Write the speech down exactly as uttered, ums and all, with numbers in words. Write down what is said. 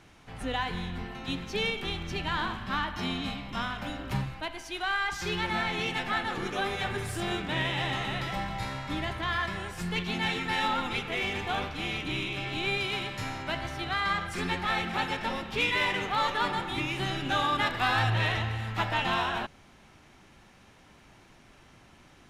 辛い一日が始まる。私はしがない中のうどん屋娘。皆さん素敵な夢を見ている時に、私は冷たい風と切れるほどの水の中で働く。